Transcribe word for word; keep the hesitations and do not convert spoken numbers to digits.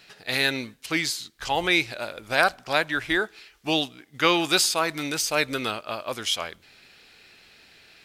and please call me uh, that. Glad you're here. We'll go this side and this side and then the uh, other side.